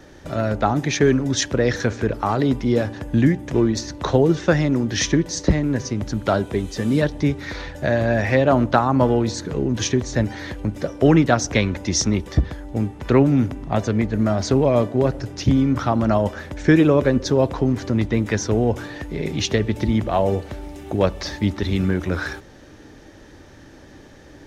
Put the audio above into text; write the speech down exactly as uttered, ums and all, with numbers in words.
Äh, Dankeschön aussprechen für alle die Leute, die uns geholfen haben, unterstützt haben. Es sind zum Teil pensionierte äh, Herren und Damen, die uns unterstützt haben. Und ohne das geht es nicht. Und darum, also mit einem so einem guten Team kann man auch vorher schauen in Zukunft. Und ich denke, so ist der Betrieb auch gut weiterhin möglich.